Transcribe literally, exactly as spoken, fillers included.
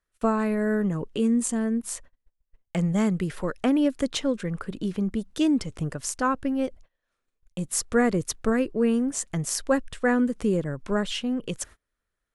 fire, no incense. And then, before any of the children could even begin to think of stopping it, it spread its bright wings and swept round the theater, brushing its